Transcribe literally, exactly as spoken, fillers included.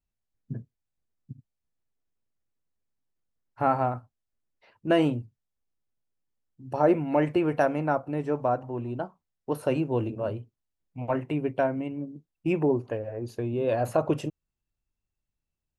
हाँ हाँ। नहीं भाई, मल्टीविटामिन आपने जो बात बोली ना, वो सही बोली भाई। मल्टीविटामिन ही बोलते हैं इसे, ये ऐसा कुछ नहीं।